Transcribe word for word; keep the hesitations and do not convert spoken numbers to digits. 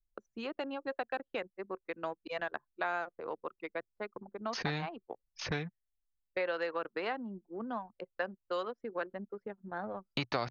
sí he tenido que sacar gente porque no viene a las clases o porque, ¿cachai? Como que no están Sí, ahí, po. sí. Pero de Gorbea ninguno, están todos igual de entusiasmados. Y todos